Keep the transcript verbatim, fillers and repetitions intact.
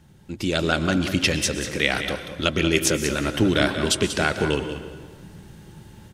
Dia la magnificenza del creato, la bellezza della natura, lo spettacolo.